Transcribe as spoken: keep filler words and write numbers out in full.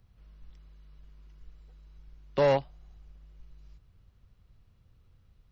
또